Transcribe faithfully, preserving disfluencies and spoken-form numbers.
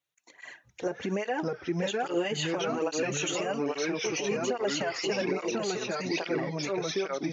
La primera, la primera es produeix fora de la seu social, utilitza la xarxa de comunicacions d'internet.